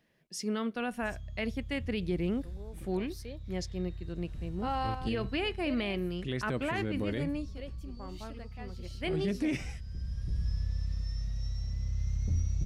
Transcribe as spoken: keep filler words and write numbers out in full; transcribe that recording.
Συγγνώμη, τώρα θα έρχεται triggering full, μια και είναι και το nickname μου, uh, η οποία η καημένη, κλείστε απλά επειδή δεν, δεν είχε... Δεν είχε...